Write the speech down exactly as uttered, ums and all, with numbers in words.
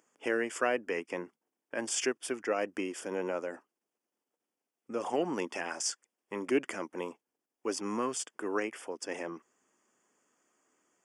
hairy fried bacon, and strips of dried beef in another. The homely task, in good company, was most grateful to him.